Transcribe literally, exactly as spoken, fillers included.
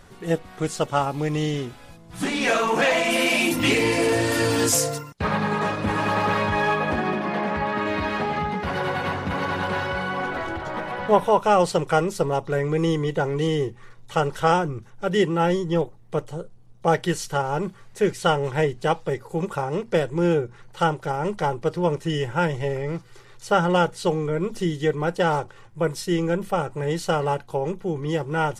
เอ็ดพฤษภาคมมื้อนี้ วี โอ เอ Newsหัวข้อข่าวสําคัญสําหรับแรงมื้อนี้มีดังนี้ท่านคานอดีตนายกปากีสถานถูกสั่งให้จับไปคุมขังแปดมื้อท่ามกลางการประท้วงที่ร้ายแรงสหรัฐส่งเงินที่ยืมมาจากบัญชีเงินฝากในสหรัฐของผู้มีอำนาจ